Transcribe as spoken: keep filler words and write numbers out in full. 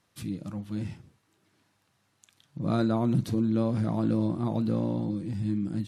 في أرضه ولعنة الله على أعدائهم